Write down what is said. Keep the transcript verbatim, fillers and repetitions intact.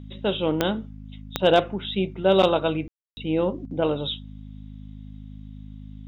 En aquesta zona serà possible la legalització de les escoles.